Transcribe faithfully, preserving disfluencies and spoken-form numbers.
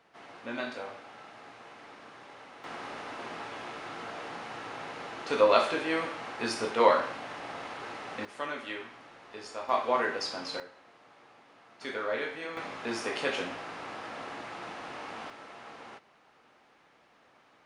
Memento. To the left of you is the door. In front of you is the hot water dispenser. To the right of you is the kitchen.